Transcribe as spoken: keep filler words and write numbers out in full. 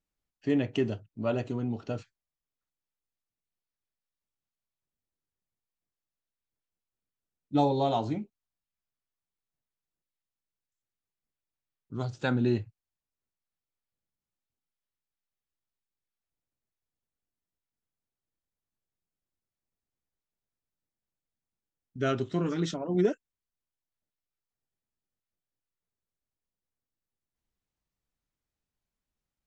فينك كده بقالك يومين مختفي؟ لا والله العظيم. رحت تعمل ايه؟ ده دكتور غالي شعراوي ده؟